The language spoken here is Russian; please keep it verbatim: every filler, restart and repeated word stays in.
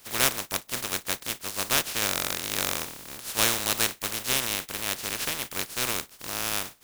регулярно подкидывает какие-то задачи и свою модель поведения и принятия решений проецирует на